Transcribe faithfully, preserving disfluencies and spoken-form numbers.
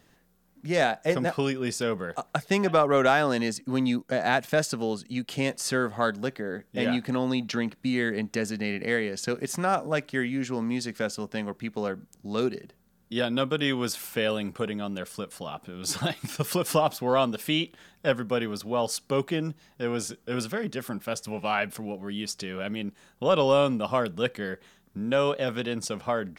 Yeah. Completely that, sober. A thing about Rhode Island is when you, at festivals, you can't serve hard liquor and yeah. you can only drink beer in designated areas. So it's not like your usual music festival thing where people are loaded. Yeah, nobody was failing putting on their flip-flop. It was like the flip-flops were on the feet. Everybody was well-spoken. It was it was a very different festival vibe for what we're used to. I mean, let alone the hard liquor. No evidence of hard